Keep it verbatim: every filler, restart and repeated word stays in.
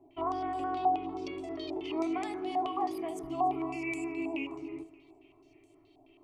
Remind me of West Side Story.